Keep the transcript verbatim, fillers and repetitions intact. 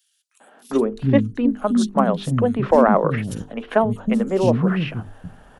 Flew in fifteen hundred miles in twenty-four hours, and he fell in the middle of Russia.